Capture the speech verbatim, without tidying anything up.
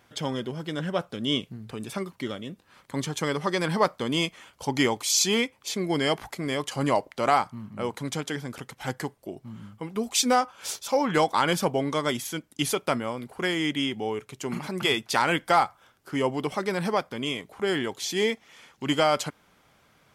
경찰청에도 확인을 해봤더니 음. 더 이제 상급기관인 경찰청에도 확인을 해봤더니 거기 역시 신고 내역, 폭행 내역 전혀 없더라. 음. 라고 경찰 쪽에서는 그렇게 밝혔고 음. 그럼 또 혹시나 서울역 안에서 뭔가가 있, 있었다면 코레일이 뭐 이렇게 좀 한 게 있지 않을까 그 여부도 확인을 해봤더니 코레일 역시 우리가 전